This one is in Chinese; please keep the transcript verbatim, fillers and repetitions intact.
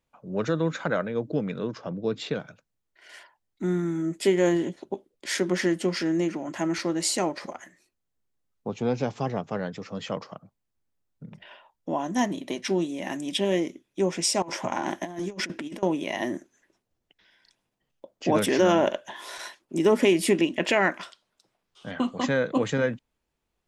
我这都差点那个过敏的都喘不过气来了。嗯，这个是不是就是那种他们说的哮喘？我觉得再发展发展就成哮喘了。嗯。哇，那你得注意啊，你这又是哮喘，嗯，又是鼻窦炎。我觉得你都可以去领个证儿了。哎呀，我现在我现在